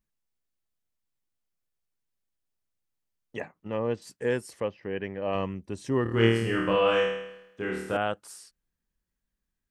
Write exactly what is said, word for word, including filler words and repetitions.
Yeah, no, it's it's frustrating. Um, the sewer grates nearby, there's that.